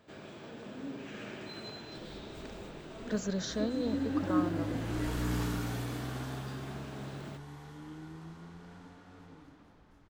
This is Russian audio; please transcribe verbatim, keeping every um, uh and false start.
Разрешение экрана.